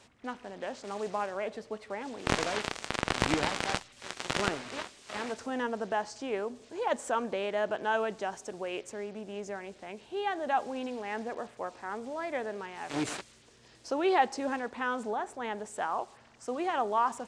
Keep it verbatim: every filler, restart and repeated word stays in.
Nothing additional. We bought a ram, just which ram we used. So you had that twin? Yeah, and the twin out of the best ewe. He had some data, but no adjusted weights or E B Ds or anything. He ended up weaning lambs that were four pounds lighter than my average. We so we had two hundred pounds less lamb to sell. So we had a loss of